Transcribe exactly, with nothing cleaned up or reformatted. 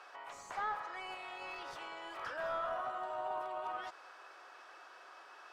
Softly you close.